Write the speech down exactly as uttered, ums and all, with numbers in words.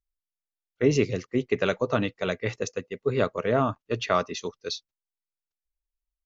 Reisikeeld kõikidele kodanikele kehtestati Põhja-Korea ja Tšaadi suhtes.